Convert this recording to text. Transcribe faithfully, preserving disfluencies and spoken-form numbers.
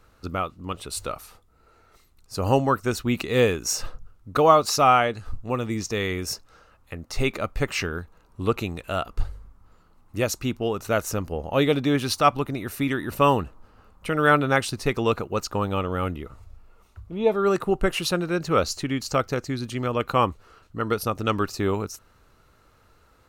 It's about a bunch of stuff. So homework this week is go outside one of these days and take a picture looking up. Yes, people, it's that simple. All you got to do is just stop looking at your feet or at your phone. Turn around and actually take a look at what's going on around you. If you have a really cool picture, send it in to us. two dudes talk tattoos at gmail dot com. Remember, it's not the number two. It's